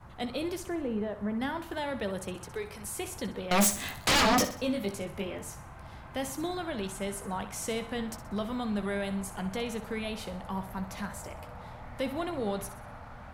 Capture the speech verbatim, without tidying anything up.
An industry leader renowned for their ability to brew consistent beers and innovative beers. Their smaller releases like Serpent, Love Among the Ruins and Days of Creation are fantastic. They've won awards